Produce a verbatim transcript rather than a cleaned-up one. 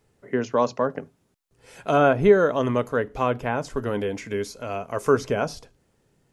Here's Ross Parkin. Uh, here on the Muckrake Podcast, we're going to introduce uh, our first guest.